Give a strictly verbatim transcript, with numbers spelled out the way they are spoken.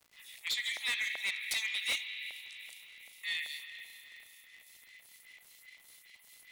Et ce que je voulais terminer, euh,